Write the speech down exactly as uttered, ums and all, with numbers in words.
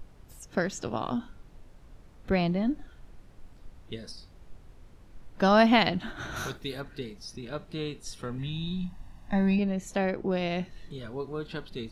first of all. Brandon? Yes. Go ahead. With the updates. The updates for me... Are we going to start with... Yeah, what, which updates?